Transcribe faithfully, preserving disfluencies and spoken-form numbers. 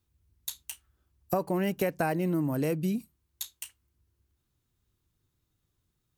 ọkùnrin kẹta nínú mọ̀lẹ́bí.